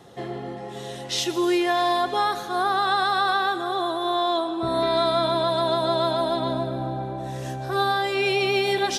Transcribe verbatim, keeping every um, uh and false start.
שבויה בחלומה, העיר